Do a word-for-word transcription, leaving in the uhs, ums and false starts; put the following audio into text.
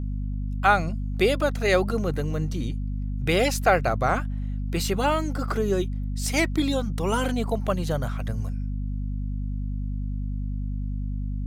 आं बे बाथ्रायाव गोमोदोंमोन दि बे स्टार्टआपआ बेसेबां गोख्रैयै से बिलियन डलारनि कम्पानि जानो हादोंमोन।